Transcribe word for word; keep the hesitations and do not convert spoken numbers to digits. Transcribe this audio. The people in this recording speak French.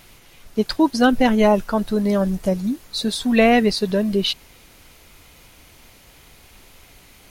Les troupes impériales cantonnées en Italie se soulèvent et se donnent des chiffres.